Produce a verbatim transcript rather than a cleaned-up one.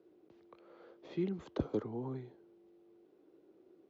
фильм второй